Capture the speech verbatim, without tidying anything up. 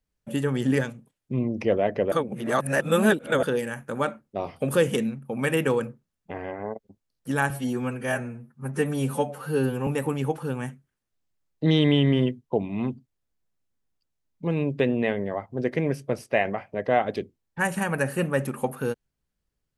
ที่จะมีเรื่องอืมเกือบแล้วเกือบแล้วของทีเดียวแต่เมื่อเราเคยนะแต่ว่าเหรอผมเคยเห็นผมไม่ได้โดนอ่ากีฬาสีเหมือนกันมันจะมีคบเพลิงโรงเรียนคุณมีคบเพลิงไหมมีมีมีผมมันเป็นแนวไงวะมันจะขึ้นเป็นสแตนปะแล้วก็เอาจุดใช่ใช่มันจะขึ้นไปจุดคบเพลิง